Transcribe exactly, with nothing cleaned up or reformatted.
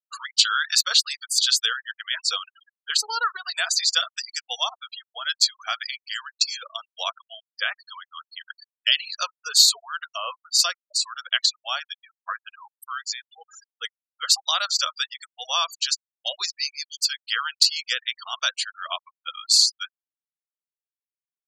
creature, especially if it's just there in your command zone, there's a lot of really nasty stuff that you can pull off if you wanted to have a guaranteed unblockable deck going on here. Any of the Sword of cycle, sort of X and Y, the new Parthenome, for example, like, there's a lot of stuff that you can pull off, just always being able to guarantee get a combat trigger off of those.